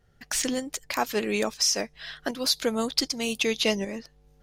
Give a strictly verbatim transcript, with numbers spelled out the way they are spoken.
Excellent cavalry officer and was promoted major general.